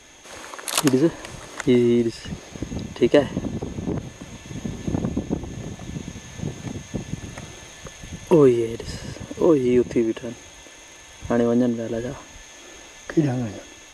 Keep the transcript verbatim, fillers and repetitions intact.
हिड्स हिड्स ठीक है। ओ हिड्स ओ ही उथी बीठा हाणे वञनि पिया लाजा केॾा